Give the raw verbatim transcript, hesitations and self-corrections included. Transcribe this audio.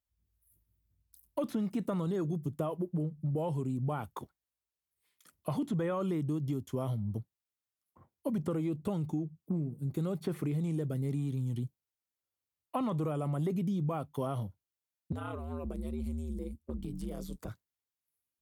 Otu nkịta nọ na-egwupụta ọkpụkpụ mgbe ọ hụrụ igbe akụ. Ọ hụtụbeghị ọlaedo dị otu ahụ mbụ. Obi tọrọ ya ụtọ nke ukwuu nke na o chefuru ihe niile banyere iri nri. Ọ nọdụrụ ala ma legide igbe akụ ahụ, na-arọ nrọ banyere ihe niile ọ ga-eji ya zụta.